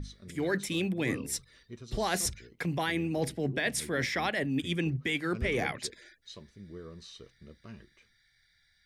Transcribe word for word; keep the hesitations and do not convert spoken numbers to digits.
if your team wins. Plus, combine multiple bets for a shot at an even bigger payout. Something we're uncertain about.